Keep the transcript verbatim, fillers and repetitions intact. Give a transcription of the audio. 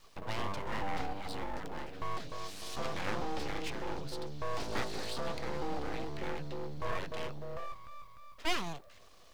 way to add ideas in your life. I will catch your host, author, speaker, grandparent, what a deal. Right.